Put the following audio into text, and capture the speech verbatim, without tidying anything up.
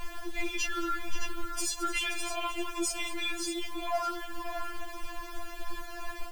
Nature, descriptions, all the same as you are.